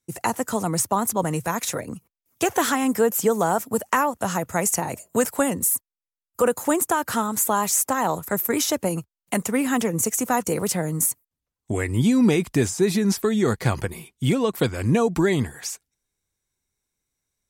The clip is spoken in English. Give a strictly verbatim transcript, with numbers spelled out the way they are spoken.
with ethical and responsible manufacturing. Get the high-end goods you'll love without the high price tag with Quince. Go to quince.com slash style for free shipping and three sixty-five day returns. When you make decisions for your company, you look for the no-brainers.